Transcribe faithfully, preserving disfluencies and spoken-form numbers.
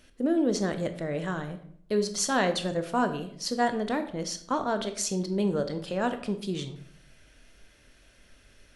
The moon was not yet very high. It was besides rather foggy, so that in the darkness all objects seemed mingled in chaotic confusion.